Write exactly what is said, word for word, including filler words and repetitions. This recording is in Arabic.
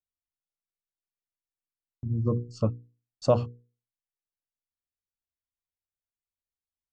بالظبط، صح. صح.